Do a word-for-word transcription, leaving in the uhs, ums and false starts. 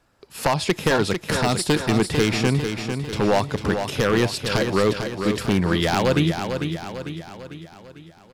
Foster care foster is a care constant, is a constant invitation, invitation to walk a precarious tightrope between reality, reality, reality, reality, reality